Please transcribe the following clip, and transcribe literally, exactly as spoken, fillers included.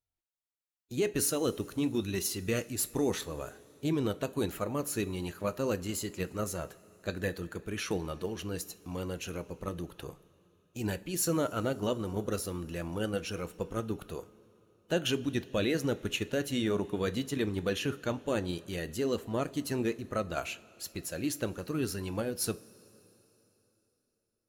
Я писал эту книгу для себя из прошлого. Именно такой информации мне не хватало десять лет назад, когда я только пришел на должность менеджера по продукту. И написана она главным образом для менеджеров по продукту. Также будет полезно почитать ее руководителям небольших компаний и отделов маркетинга и продаж, специалистам, которые занимаются